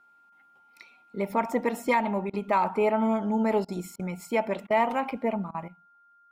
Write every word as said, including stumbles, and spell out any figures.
Le forze persiane mobilitate erano numerosissime sia per terra che per mare.